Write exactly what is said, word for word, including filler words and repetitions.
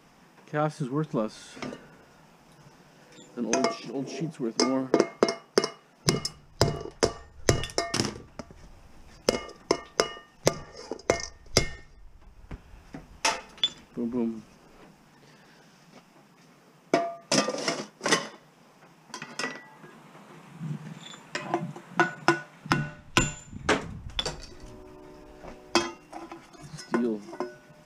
Cast is worth less. An old old sheet's worth more. Boom, boom. Steel.